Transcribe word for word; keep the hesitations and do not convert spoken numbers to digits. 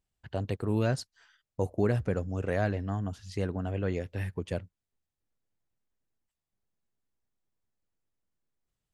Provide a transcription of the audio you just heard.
bastante crudas, oscuras, pero muy reales, ¿no? No sé si alguna vez lo llegaste a escuchar.